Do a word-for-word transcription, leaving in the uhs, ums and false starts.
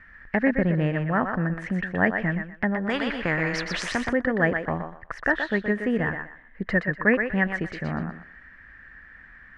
Everybody made him welcome and seemed to like him, and the lady fairies were simply delightful, especially Gazeta, who took a great fancy to him.